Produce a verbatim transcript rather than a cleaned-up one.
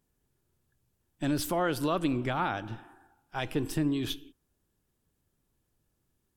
And as far as loving God, I continue